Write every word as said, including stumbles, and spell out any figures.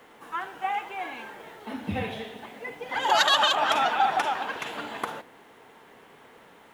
I'm begging. I'm begging.